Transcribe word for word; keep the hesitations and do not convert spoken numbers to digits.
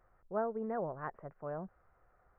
"Well, we know all that," said Foyle.